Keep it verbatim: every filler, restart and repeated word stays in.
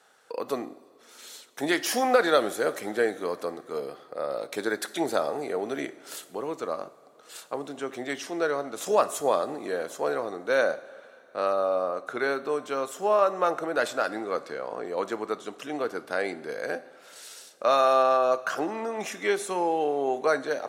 어떤 굉장히 추운 날이라면서요. 굉장히 그 어떤 그 아, 계절의 특징상 예, 오늘이 뭐라고 하더라. 아무튼 저 굉장히 추운 날이라고 하는데 소환, 소환, 예, 소환이라고 하는데 아, 그래도 저 소환만큼의 날씨는 아닌 것 같아요. 예, 어제보다도 좀 풀린 것 같아서 다행인데 아, 강릉 휴게소가 이제